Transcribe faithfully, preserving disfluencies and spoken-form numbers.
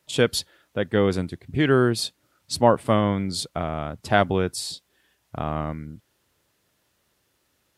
chips that goes into computers, smartphones, uh, tablets, um,